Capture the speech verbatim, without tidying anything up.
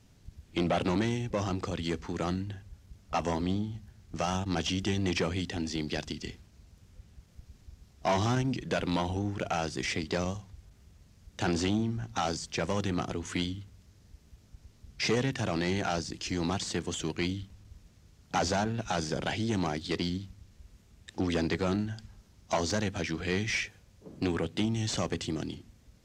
این برنامه با همکاری پوران، قوامی و مجید نجاحی تنظیم گردیده. آهنگ در ماهور از شیدا، تنظیم از جواد معروفی، شعر ترانه از کیومرث وثوقی، غزل از رهی معیری، گویندگان آذر پژوهش، نورالدین ثابتیمانی.